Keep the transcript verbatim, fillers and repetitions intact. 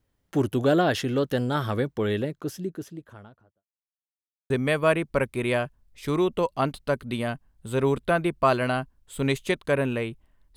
पुर्तुगाला आशिल्लों तेन्ना हांवें पळयलें कसलीं कसलीं खाणां खाता. ਜ਼ਿੰਮੇਵਾਰੀ ਪ੍ਰਕਿਰਿਆ ਸ਼ੁਰੂ ਤੋਂ ਅੰਤ ਤੱਕ ਦੀਆਂ ਜ਼ਰੂਰਤਾਂ ਦੀ ਪਾਲਣਾ ਸੁਨਿਸ਼ਚਿਤ ਕਰਨ ਲਈ